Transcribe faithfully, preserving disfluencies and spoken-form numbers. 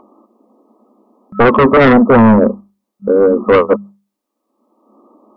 Creo que últimamente eh, pues,